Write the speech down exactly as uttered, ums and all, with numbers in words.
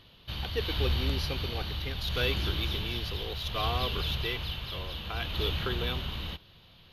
I typically use something like a tent stake, or you can use a little stave or stick uh, tied to a tree limb.